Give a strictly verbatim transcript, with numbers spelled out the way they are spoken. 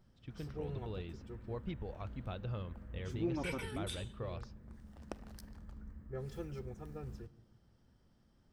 To control the blaze, four people occupied the home. They are being assisted by Red Cross. 명천 주공 삼 단지.